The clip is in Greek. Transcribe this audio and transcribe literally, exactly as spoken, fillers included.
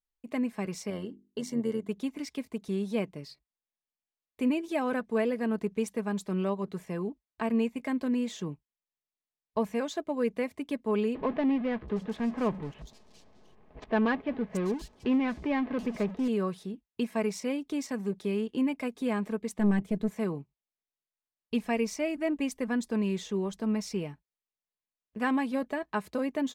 Ήταν οι Φαρισαίοι, οι συντηρητικοί θρησκευτικοί ηγέτες. Την ίδια ώρα που έλεγαν ότι πίστευαν στον Λόγο του Θεού, αρνήθηκαν τον Ιησού. Ο Θεός απογοητεύτηκε πολύ όταν είδε αυτούς τους ανθρώπους. Στα μάτια του Θεού, είναι αυτοί οι άνθρωποι κακοί ή όχι? Οι Φαρισαίοι και οι Σαδδουκαίοι είναι κακοί άνθρωποι στα μάτια του Θεού. Οι Φαρισαίοι δεν πίστευαν στον Ιησού ως τον Μεσσία. Γάμα γιώτα, αυτό ήταν